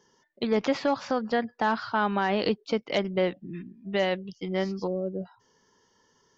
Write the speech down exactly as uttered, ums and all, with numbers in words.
Үлэтэ суох сылдьан таах хаамаайы ыччат элбэбээбитинэн буолуо дуо